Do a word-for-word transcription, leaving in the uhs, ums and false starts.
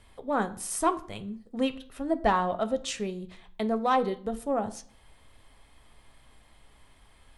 At once something leaped from the bough of a tree and alighted before us.